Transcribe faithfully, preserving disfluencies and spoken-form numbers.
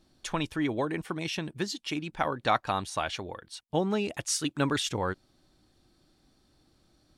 twenty-three award information, visit j d power dot com slash awards. Only at Sleep Number store.